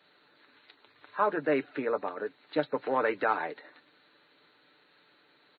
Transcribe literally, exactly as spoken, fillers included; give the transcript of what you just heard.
How did they feel about it just before they died?